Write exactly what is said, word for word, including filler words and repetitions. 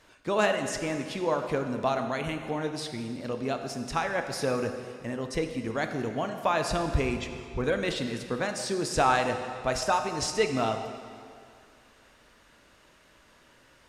Go ahead and scan the Q R code in the bottom right-hand corner of the screen. It'll be up this entire episode, and it'll take you directly to one in five's homepage, where their mission is to prevent suicide by stopping the stigma